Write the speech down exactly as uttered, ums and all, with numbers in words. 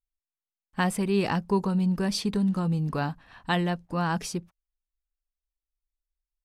아셀이 악고 거민과 시돈 거민과 알랍과 악십